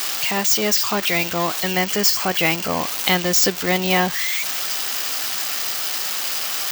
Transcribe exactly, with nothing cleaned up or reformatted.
Cassius quadrangle, and Memphis quadrangle, and the Sabrina